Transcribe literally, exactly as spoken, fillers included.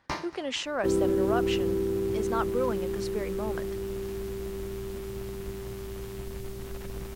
Who can assure us that an eruption is not brewing at this very moment?